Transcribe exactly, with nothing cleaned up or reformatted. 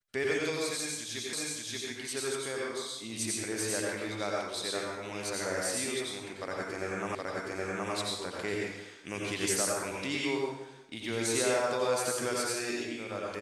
Pero entonces yo siempre, yo siempre quise los perros y siempre decía que los gatos eran muy desagradecidos, como que para que tener una, para que tener una mascota que no quiere estar contigo. Y yo decía toda esta clase de ignorante